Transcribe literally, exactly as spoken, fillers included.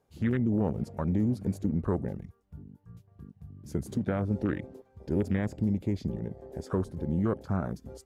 Here in New Orleans are news and student programming. Since two thousand three, Dillard's Mass Communication Unit has hosted the New York Times